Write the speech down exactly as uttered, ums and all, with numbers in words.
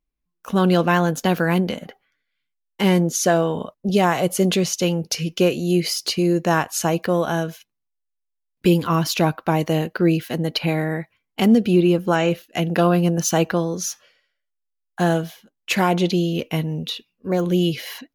colonial violence never ended. And so, yeah, it's interesting to get used to that cycle of being awestruck by the grief and the terror and the beauty of life, and going in the cycles of tragedy and relief